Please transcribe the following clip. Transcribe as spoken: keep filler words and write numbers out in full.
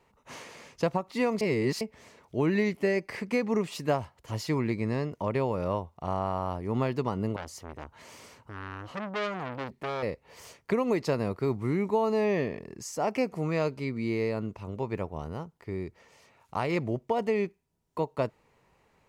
자, 박지영 씨. 올릴 때 크게 부릅시다. 다시 올리기는 어려워요. 아, 요 말도 맞는 것 같습니다. 아, 한 번 올릴 때 그런 거 있잖아요. 그 물건을 싸게 구매하기 위한 방법이라고 하나? 그 아예 못 받을 것 같